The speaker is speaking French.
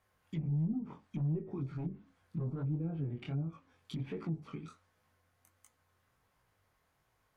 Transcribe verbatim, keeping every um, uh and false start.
Il ouvre une léproserie dans un village à l'écart qu'il fait construire.